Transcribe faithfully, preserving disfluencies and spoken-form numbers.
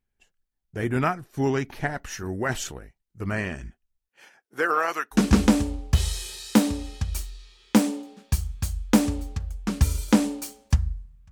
They do not fully capture Wesley, the man. There are other...